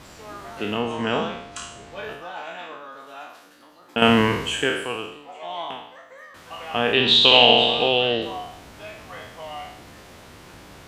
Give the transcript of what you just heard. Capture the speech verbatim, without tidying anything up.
De Novomel. What is that? I never heard of that. Um, script for the. I installed all